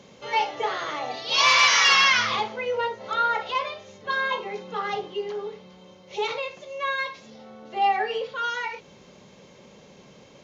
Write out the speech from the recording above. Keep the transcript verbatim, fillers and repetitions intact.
Great guy! Yeah! Everyone's awed and inspired by you. And it's not very hard